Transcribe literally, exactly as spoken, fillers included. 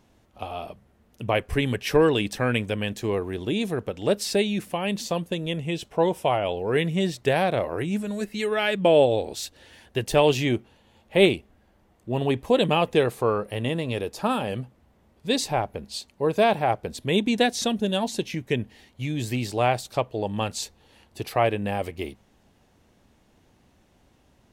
uh, by prematurely turning them into a reliever. But let's say you find something in his profile or in his data or even with your eyeballs that tells you, hey, when we put him out there for an inning at a time, this happens or that happens. Maybe that's something else that you can use these last couple of months to try to navigate.